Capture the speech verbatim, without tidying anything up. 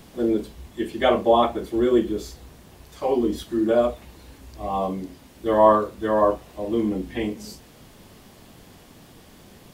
when it's, if you got a block that's really just totally screwed up, um, there are there are aluminum paints